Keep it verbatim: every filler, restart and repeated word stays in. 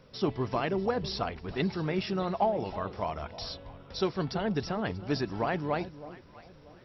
Also provide a website with information on all of our products. So from time to time, visit Ride Right